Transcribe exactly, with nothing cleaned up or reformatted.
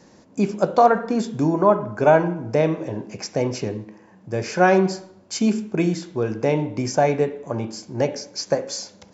If authorities do not grant them an extension, the shrine's chief priest will then decided on its next steps